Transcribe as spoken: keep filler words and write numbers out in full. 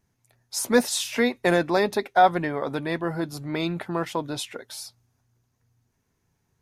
Smith Street and Atlantic Avenue are the neighborhood's main commercial districts.